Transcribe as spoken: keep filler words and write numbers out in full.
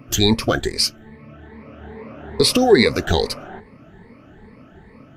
nineteen twenties. The story of the cult.